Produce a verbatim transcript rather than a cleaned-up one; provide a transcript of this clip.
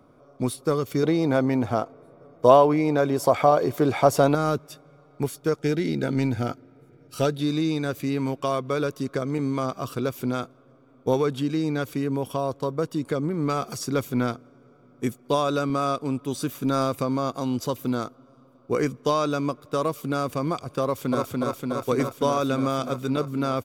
مستغفرين منها، طاوين لصحائف الحسنات مفتقرين منها، خجلين في مقابلتك مما أخلفنا، ووجلين في مخاطبتك مما أسلفنا، إذ طالما انتصفنا فما أنصفنا، وإذ طالما اقترفنا فما اعترفنا، وإذ طالما أذنبنا